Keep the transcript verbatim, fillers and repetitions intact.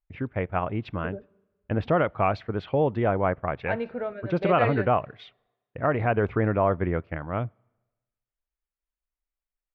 through PayPal each month, and the startup cost for this whole D I Y project were just about one hundred dollars. They already had their three hundred dollar video camera.